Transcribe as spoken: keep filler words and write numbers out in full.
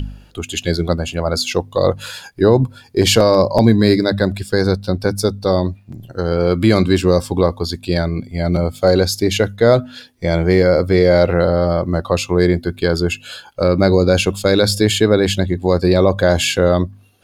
is nézünk, annál is nyilván ez sokkal jobb. És a, ami még nekem kifejezetten tetszett, a Beyond Visual foglalkozik ilyen, ilyen fejlesztésekkel, ilyen vé er, meg hasonló érintőkijelzős megoldások fejlesztésével, és nekik volt egy ilyen lakás